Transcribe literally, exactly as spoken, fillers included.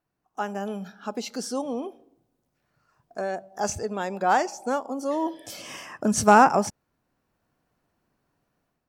Und dann habe ich gesungen, äh, erst in meinem Geist, ne, und so. Und zwar aus